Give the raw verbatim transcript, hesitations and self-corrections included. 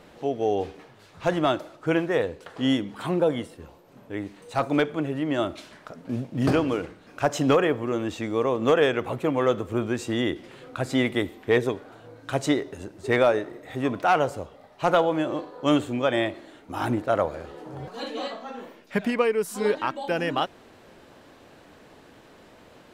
보고 하지만 그런데 이 감각이 있어요. 자꾸 몇 분 해주면 리듬을 같이 노래 부르는 식으로 노래를 밖으로 몰라도 부르듯이 같이 이렇게 계속 같이 제가 해주면 따라서 하다 보면 어느 순간에 많이 따라와요. 해피바이러스 악단의 맛.